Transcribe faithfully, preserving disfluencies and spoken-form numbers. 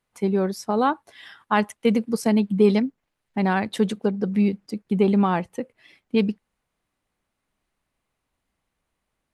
erteliyoruz falan. Artık dedik bu sene gidelim. Hani ar- çocukları da büyüttük, gidelim artık diye bir